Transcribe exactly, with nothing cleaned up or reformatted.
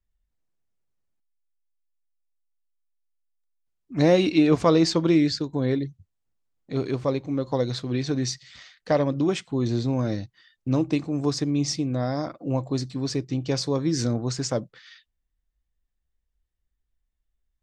É, e eu falei sobre isso com ele. Eu, eu falei com meu colega sobre isso. Eu disse, caramba, duas coisas. Uma é, não tem como você me ensinar uma coisa que você tem, que é a sua visão. Você sabe.